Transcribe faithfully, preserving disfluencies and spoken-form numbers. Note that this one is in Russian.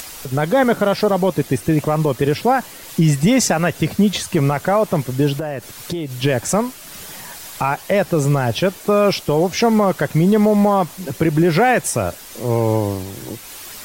Ногами хорошо работает, из тэквондо перешла. И здесь она техническим нокаутом побеждает Кейт Джексон. А это значит, что, в общем, как минимум приближается